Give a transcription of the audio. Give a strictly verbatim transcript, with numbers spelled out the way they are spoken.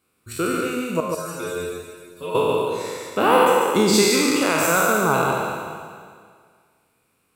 دکتر این واسه بده. خب بعد این شکلی بود که اصلا من